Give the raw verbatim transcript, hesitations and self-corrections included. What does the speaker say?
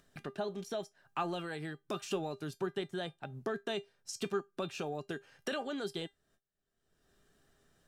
propelled themselves. I love it right here. Buck Showalter's birthday today. Happy birthday, Skipper Buck Showalter. They don't win those games.